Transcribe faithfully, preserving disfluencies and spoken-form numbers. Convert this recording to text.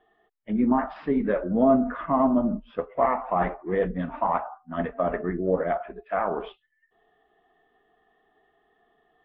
And you might see that one common supply pipe where it had been hot, ninety-five degree water out to the towers,